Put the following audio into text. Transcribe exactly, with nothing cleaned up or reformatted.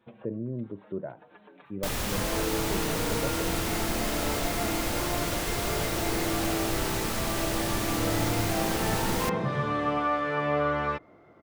tenir un doctorat i vaig començar